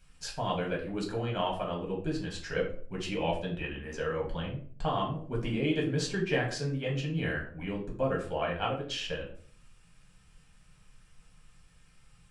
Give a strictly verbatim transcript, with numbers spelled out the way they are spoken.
his father that he was going off on a little business trip, which he often did in his aeroplane. Tom, with the aid of Mister Jackson the engineer, wheeled the butterfly out of its shed.